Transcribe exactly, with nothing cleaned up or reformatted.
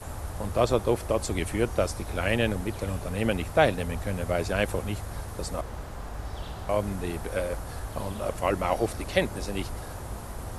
Und das hat oft dazu geführt, dass die kleinen und mittleren Unternehmen nicht teilnehmen können, weil sie einfach nicht das haben, die, äh, und vor allem auch oft die Kenntnisse nicht.